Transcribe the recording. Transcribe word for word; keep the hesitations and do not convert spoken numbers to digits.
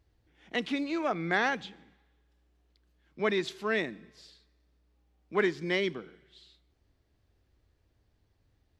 And can you imagine what his friends, what his neighbors,